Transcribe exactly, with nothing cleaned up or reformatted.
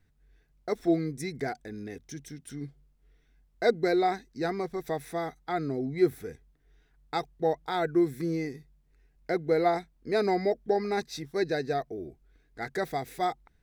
Eƒo ŋdi ga ene tututu. Egbe la, yame ƒe fafa anɔ wuieve. Akpɔ aɖo vie. Egbe la, míanɔ mɔ kpɔm na tsi ƒe dzadza o, gake fafa